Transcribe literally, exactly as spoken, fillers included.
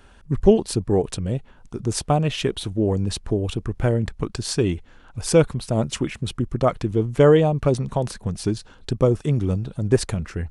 Reports are brought to me that the Spanish ships of war in this port are preparing to put to sea, a circumstance which must be productive of very unpleasant consequences to both England and this country.